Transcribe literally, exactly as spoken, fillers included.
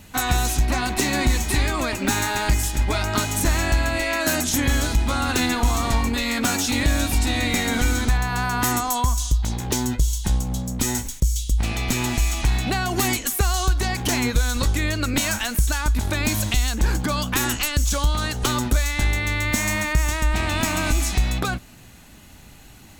Ask how do you do it, Max? Well, I'll tell you the truth, but it won't be much use to you now. Now wait a solid decade, then look in the mirror and slap your face and go out and join a band. But